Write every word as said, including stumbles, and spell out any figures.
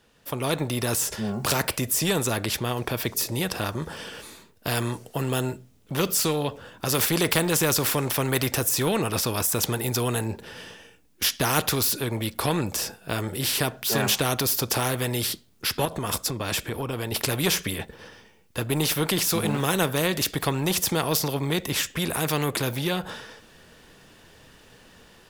von Leuten, die das mhm. praktizieren, sage ich mal, und perfektioniert haben. Ähm, und man wird so, also viele kennen das ja so von, von Meditation oder sowas, dass man in so einen Status irgendwie kommt. Ähm, ich habe so ja. einen Status total, wenn ich Sport mache zum Beispiel oder wenn ich Klavier spiele. Da bin ich wirklich so mhm. in meiner Welt, ich bekomme nichts mehr außenrum mit, ich spiele einfach nur Klavier.